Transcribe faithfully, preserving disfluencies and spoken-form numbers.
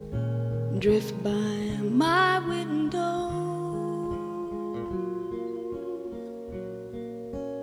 drift by my window.